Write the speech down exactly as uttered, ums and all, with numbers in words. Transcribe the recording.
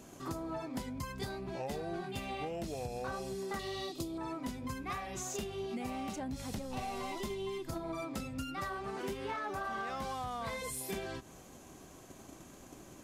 꿈은 뚱뚱해. 엄마 꿈은 날씬해. 네, 전 가져요. 애기 꿈은 너무 귀여워.